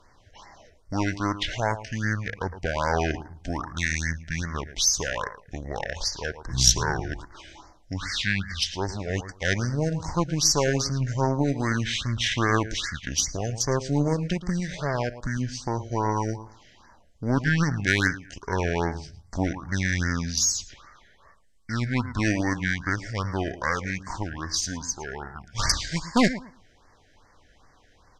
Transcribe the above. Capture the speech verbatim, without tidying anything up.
where they're talking about Brittany being upset the last episode, where she just doesn't like anyone criticizing her relationship. She just wants everyone to be happy for her. What do you make of Brittany's inability to handle any criticism?